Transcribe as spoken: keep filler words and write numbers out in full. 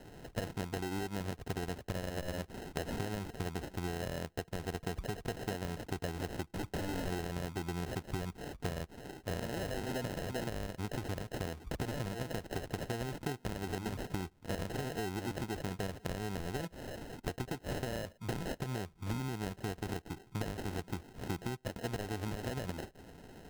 Teraz sme boli u jedného, ktorý rozpráva teda Slovensko, respektíve pätnásť rokov v Československu, takže si pripravené budú musieť len musíš raz ktorý som rozprávať v Československu, práve z oblasti určite sa teraz spravíme vedel, a tu keď sa dáš tomu výmeniaci akože tu dáš, že tu sú tu, tak odrazu sme zadarmo.